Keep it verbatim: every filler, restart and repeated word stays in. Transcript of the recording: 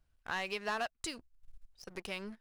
"I give that up too," said the king.